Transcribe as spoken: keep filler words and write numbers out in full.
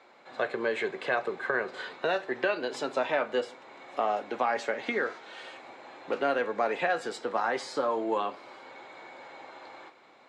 So I can measure the cathode currents. Now that's redundant since I have this uh, device right here, but not everybody has this device, so uh,